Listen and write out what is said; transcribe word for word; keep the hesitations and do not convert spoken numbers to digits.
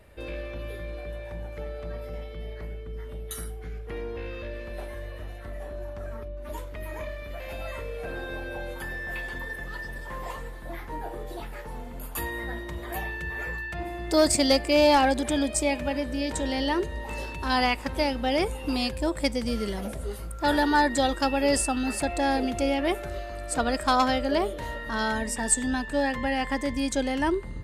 তো ছেলেকে আরও দুটো লুচি একবারে দিয়ে চলে এলাম, আর এক হাতে একবারে মেয়েকেও খেতে দিয়ে দিলাম। তাহলে আমার জলখাবারের সমস্যাটা মিটে যাবে সবারই খাওয়া হয়ে গেলে। আর শাশুড়ি মাকেও একবারে এক হাতে দিয়ে চলে এলাম।